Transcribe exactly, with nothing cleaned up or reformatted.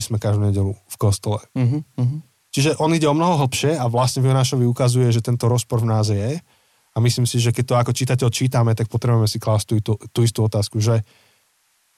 sme každú nedeľu v kostole. Uh-huh, uh-huh. Čiže on ide o mnoho hlbšie a vlastne v Jonášovi ukazuje, že tento rozpor v nás je a myslím si, že keď to ako čitateľ čítame, tak potrebujeme si klásť tú, tú, tú istú otázku, že